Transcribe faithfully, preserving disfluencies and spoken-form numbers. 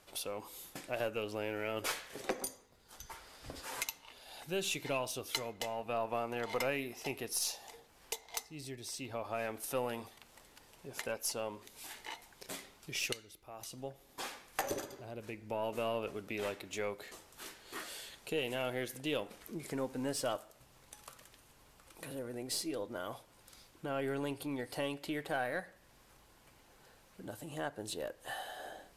So I had those laying around. This you could also throw a ball valve on there, but I think it's, it's easier to see how high I'm filling if that's um, as short as possible. If I had a big ball valve, it would be like a joke. Okay, now here's the deal. You can open this up because everything's sealed now. Now you're linking your tank to your tire, but nothing happens yet.